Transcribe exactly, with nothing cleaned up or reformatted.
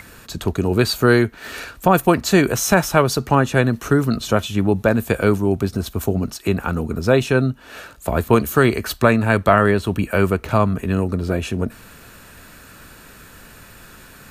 to talking all this through. five point two, assess how a supply chain improvement strategy will benefit overall business performance in an organisation. five point three, explain how barriers will be overcome in an organisation when